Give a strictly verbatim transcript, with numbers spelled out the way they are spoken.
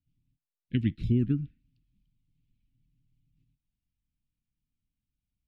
every quarter.